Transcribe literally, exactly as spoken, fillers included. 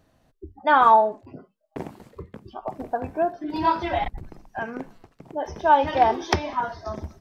No. That wasn't very good. Can you not do it? Um, let's try again. Let me show you how it's done.